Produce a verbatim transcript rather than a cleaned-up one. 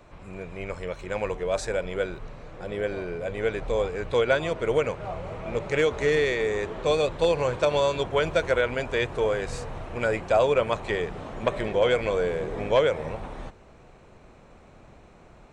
ni nos imaginamos lo que va a ser a nivel, a nivel, a nivel de, todo, de todo el año, pero bueno, no, creo que todo, todos nos estamos dando cuenta que realmente esto es una dictadura más que, más que un gobierno, de, un gobierno, ¿no?